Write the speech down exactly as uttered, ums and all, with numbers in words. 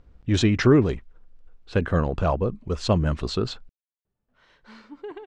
"You see truly," said Colonel Talbot with some emphasis.